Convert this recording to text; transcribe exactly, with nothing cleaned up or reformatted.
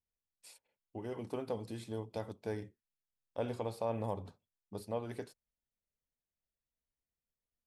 وجاي قلت له انت ما قلتليش ليه وبتاع، كنت اجي. قال لي خلاص تعالى النهارده. بس النهارده دي كانت